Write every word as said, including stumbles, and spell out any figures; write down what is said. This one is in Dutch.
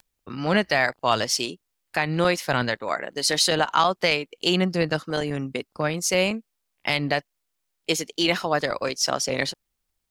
monetaire policy kan nooit veranderd worden. Dus er zullen altijd eenentwintig miljoen bitcoins zijn. En dat is het enige wat er ooit zal zijn. Er